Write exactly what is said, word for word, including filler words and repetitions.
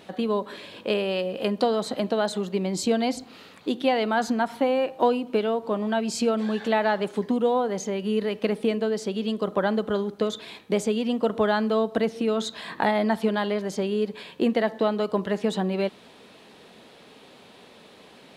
Eh, en, todos, en todas sus dimensiones y que además nace hoy, pero con una visión muy clara de futuro, de seguir creciendo, de seguir incorporando productos, de seguir incorporando precios eh, nacionales, de seguir interactuando con precios a nivel